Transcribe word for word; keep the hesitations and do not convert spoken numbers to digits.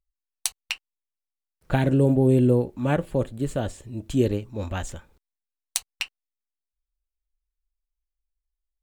Kar lombo welo mar Fort Jesus nitiere Mombasa.